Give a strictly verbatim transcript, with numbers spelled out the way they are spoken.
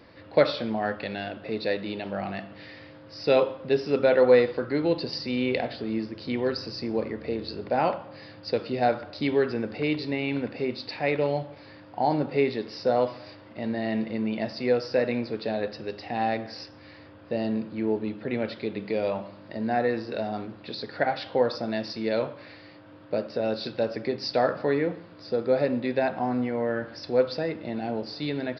question mark and a page I D number on it. So this is a better way for Google to see, actually use the keywords to see what your page is about. So if you have keywords in the page name, the page title, on the page itself, and then in the S E O settings, which add it to the tags, then you will be pretty much good to go. And that is um, just a crash course on S E O, but uh, that's a good start for you. So go ahead and do that on your website, and I will see you in the next